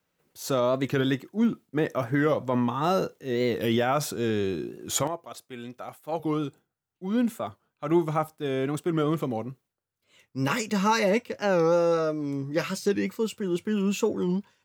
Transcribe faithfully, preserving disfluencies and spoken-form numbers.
Så vi kan da lægge ud med at høre, hvor meget øh, af jeres øh, sommerbrætspillen, der er foregået udenfor. Har du haft øh, nogle spil med udenfor, Morten? Nej, det har jeg ikke. Uh, jeg har slet ikke fået spillet spillet ude i solen.